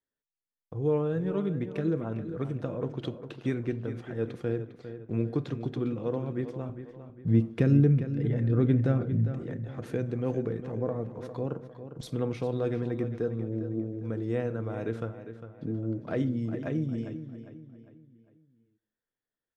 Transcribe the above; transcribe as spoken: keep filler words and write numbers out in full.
هو يعني راجل بيتكلم عن الراجل ده قرا كتب كتير جدا في حياته، فاهم؟ ومن كتر الكتب اللي قراها بيطلع بيتكلم. يعني الراجل ده يعني حرفيا دماغه بقت عبارة عن أفكار بسم الله ما شاء الله جميلة جدا ومليانة معرفة. وأي أي